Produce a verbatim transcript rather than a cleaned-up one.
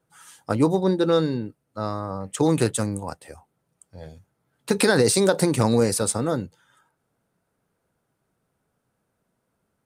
아, 이 부분들은 어, 좋은 결정인 것 같아요. 예. 특히나 내신 같은 경우에 있어서는